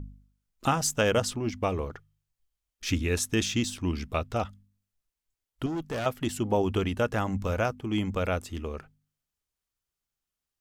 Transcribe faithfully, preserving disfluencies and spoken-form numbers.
Asta era slujba lor. Și este și slujba ta. Tu te afli sub autoritatea împăratului împăraților.